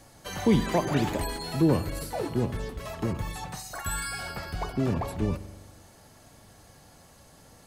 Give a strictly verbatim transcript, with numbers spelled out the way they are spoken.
ほい、あ、出てきた。ドーナツ、ドーナツ、ドーナツ、ドーナツ、ドーナツ。